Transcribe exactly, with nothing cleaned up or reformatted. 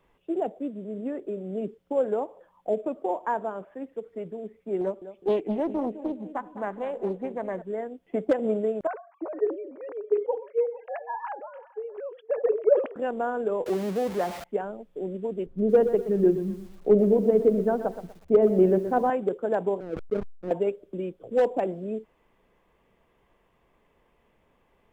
Si la clé du milieu n'est pas là, on ne peut pas avancer sur ces dossiers-là. Et le dossier du parc marin aux îles de la Madeleine, c'est terminé. Vraiment, là, au niveau de la science, au niveau des nouvelles technologies, au niveau de l'intelligence artificielle, mais le travail de collaboration avec les trois paliers